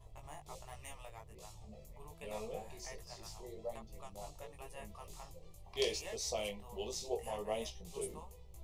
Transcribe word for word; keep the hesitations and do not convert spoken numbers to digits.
तो मैं अपना नेम लगा देता हूँ, गुरु के नाम ऐड कर रहा हूँ। तब कंफर्म करने के लिए confirm. Yes, the same. Well, this is what my range can do.